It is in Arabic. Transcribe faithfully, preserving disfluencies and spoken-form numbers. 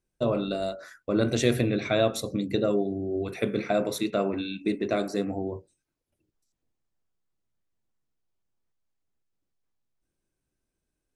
ولا ولا انت شايف ان الحياة ابسط من كده و- وتحب الحياة بسيطة والبيت بتاعك زي ما هو؟